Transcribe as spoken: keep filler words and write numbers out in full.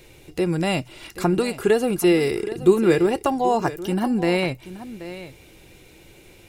때문에 감독이 그래서 이제 논외로 했던 것 같긴 한데